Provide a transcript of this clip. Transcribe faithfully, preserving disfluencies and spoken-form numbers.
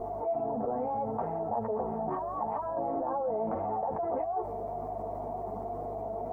Like a hot, hot flower, like a dress.